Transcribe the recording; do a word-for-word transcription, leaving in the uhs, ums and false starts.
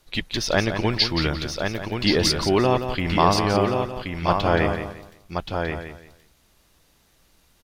Gibt es eine Grundschule, die Escola Primaria Mattei.